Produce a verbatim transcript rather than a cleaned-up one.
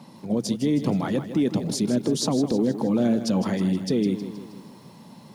我自己同埋一啲嘅同事咧都收到一個咧就係即係